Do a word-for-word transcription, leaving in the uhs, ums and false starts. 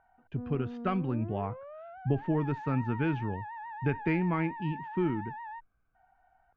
to put a stumbling block before the sons of Israel, that they might eat food